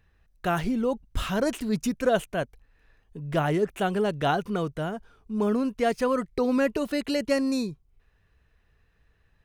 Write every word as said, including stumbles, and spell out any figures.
काही लोक फारच विचित्र असतात. गायक चांगला गात नव्हता म्हणून त्याच्यावर टोमॅटो फेकले त्यांनी.